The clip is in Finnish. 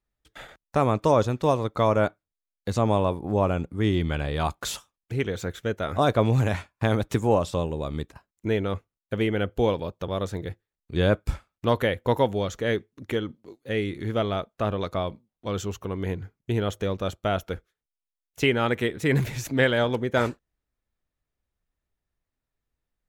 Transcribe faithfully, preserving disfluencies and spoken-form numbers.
tämän toisen tuotantokauden ja samalla vuoden viimeinen jakso. Hiljaiseksi vetää. Aikamoinen hemmetti vuosi ollut vai mitä? Niin on. Ja viimeinen puoli vuotta varsinkin. Jep. No okei, okay, koko vuosi. Ei, kyllä ei hyvällä tahdollakaan olisi uskonut, mihin, mihin asti oltaisiin päästy. Siinä ainakin, siinä meillä ei ollut mitään